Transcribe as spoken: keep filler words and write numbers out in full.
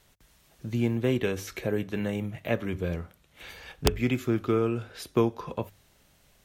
The invaders carried the name everywhere. The beautiful girl spoke of